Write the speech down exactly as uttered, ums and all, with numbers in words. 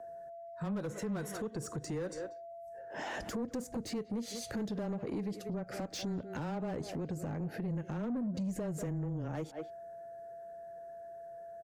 Haben wir das Thema jetzt tot diskutiert? Tot diskutiert nicht, ich könnte da noch ewig drüber quatschen, aber ich würde sagen, für den Rahmen dieser Sendung reicht